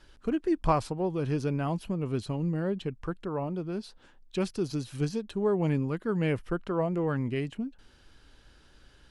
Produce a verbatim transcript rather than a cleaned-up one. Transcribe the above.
Could it be possible that his announcement of his own marriage had pricked her on to this, just as his visit to her when in liquor may have pricked her on to her engagement?